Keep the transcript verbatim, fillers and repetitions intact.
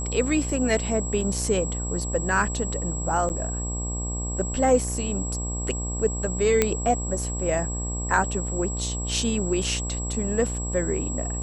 Everything that had been said was benighted and vulgar. The place seemed thick with the very atmosphere out of which she wished to lift Verena.